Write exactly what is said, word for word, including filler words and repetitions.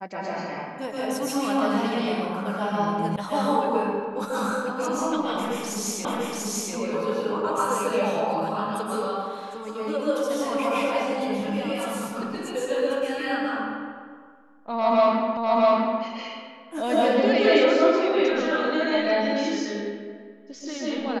他长啥样？对，苏春文他就是演那种科班的，然后我我我就想完全不行，完全不行，我就觉得哇塞，有点好夸张，怎么怎么一个之前那么帅的演成这样子，我就觉得天呐。哦哦，呃，也对，有时候会有这种那种感觉，其实就适应不过来。